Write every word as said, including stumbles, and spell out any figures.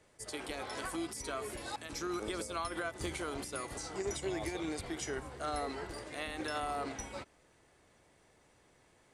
to get the food stuff, and Drew would give us an autographed picture of himself. He looks really good in this picture. Um, and um,